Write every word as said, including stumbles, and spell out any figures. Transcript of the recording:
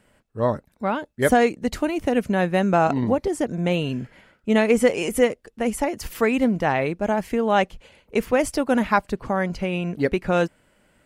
Right. Right? Yep. So the twenty-third of November, mm. what does it mean? You know, is it, is it, they say it's Freedom Day, but I feel like if we're still going to have to quarantine yep. because